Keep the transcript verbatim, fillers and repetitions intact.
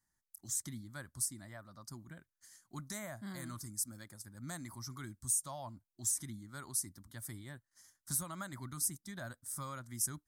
och skriver på sina jävla datorer. Och det mm. är någonting som är veckans vd. Människor som går ut på stan och skriver och sitter på kaféer. För sådana människor, de sitter ju där för att visa upp